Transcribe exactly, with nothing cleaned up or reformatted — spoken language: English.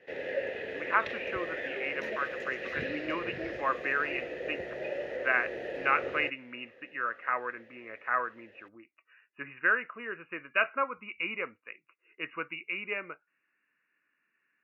We have to show that the Ada part's afraid because we know that you are very in sync that not fighting means that you're a coward and being a coward means you're weak. So he's very clear to say that that's not what the Adem think. It's what the Adem